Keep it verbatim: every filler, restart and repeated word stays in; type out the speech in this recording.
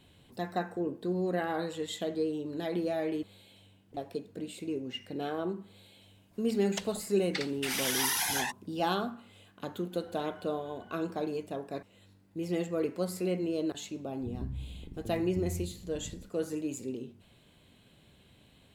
taká kultúra, že všade im naliali. A keď prišli už k nám, my sme už poslední boli. No, ja a túto táto Anka Lietavka. My sme už boli poslední na šíbania. No tak my sme si to všetko zlizli.